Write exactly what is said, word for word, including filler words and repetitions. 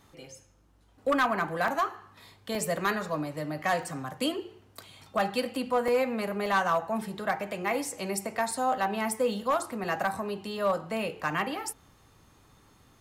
Una buena pularda, que es de Hermanos Gómez del Mercado de San Martín. Cualquier tipo de mermelada o confitura que tengáis, en este caso la mía es de higos, que me la trajo mi tío de Canarias.